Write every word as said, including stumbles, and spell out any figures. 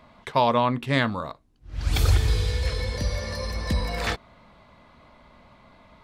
Caught on camera.